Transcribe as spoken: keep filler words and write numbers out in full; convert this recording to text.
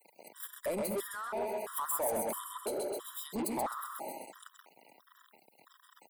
Entweder Wasser und Guten Tag.